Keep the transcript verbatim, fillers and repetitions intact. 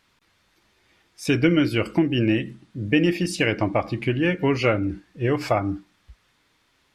Ces deux mesures combinées bénéficieraient en particulier aux jeunes et aux femmes.